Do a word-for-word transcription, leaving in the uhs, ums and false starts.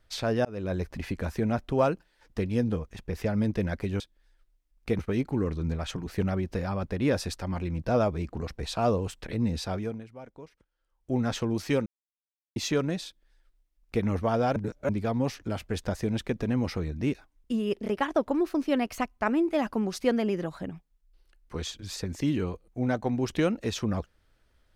más allá de la electrificación actual, teniendo especialmente en aquellos que en vehículos donde la solución a baterías está más limitada, vehículos pesados, trenes, aviones, barcos, una solución de emisiones que nos va a dar, digamos, las prestaciones que tenemos hoy en día. Y, Ricardo, ¿cómo funciona exactamente la combustión del hidrógeno? Pues sencillo, una combustión es una